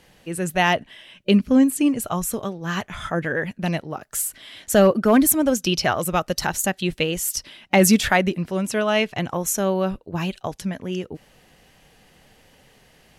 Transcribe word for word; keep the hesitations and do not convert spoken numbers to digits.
is, is that influencing is also a lot harder than it looks. So go into some of those details about the tough stuff you faced as you tried the influencer life, and also why it ultimately